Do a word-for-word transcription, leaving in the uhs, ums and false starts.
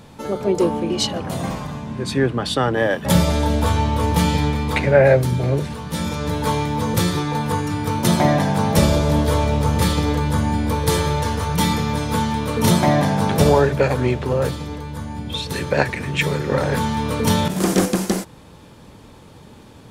What can we do for each other? This here's my son, Ed. Can I have them both? Don't worry about me, Blood. Just stay back and enjoy the ride.